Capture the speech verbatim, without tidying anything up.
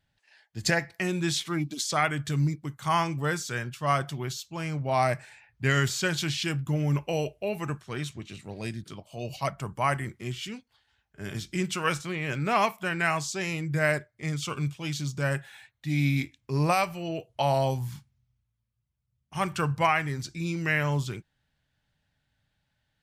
The tech industry decided to meet with Congress and try to explain why there is censorship going all over the place, which is related to the whole Hunter Biden issue. And it's interestingly enough, they're now saying that in certain places that the level of Hunter Biden's emails and